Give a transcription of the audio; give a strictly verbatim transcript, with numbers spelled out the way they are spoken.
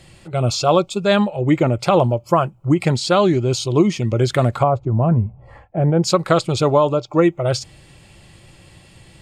We're going to sell it to them, or we're going to tell them up front, we can sell you this solution, but it's going to cost you money. And then some customers say, well, that's great, but I